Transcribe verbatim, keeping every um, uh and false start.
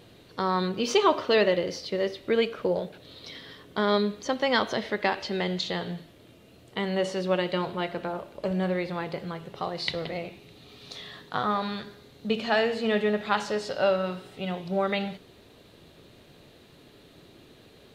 Um, you see how clear that is too. That's really cool. Um, something else I forgot to mention, and this is what I don't like about, another reason why I didn't like the Poly Sorbet. Um, because, you know, during the process of, you know, warming